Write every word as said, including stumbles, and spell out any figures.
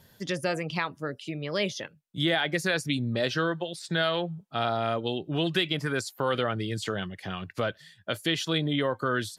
It just doesn't count for accumulation. Yeah, I guess it has to be measurable snow. Uh, we'll we'll dig into this further on the Instagram account. But officially, New Yorkers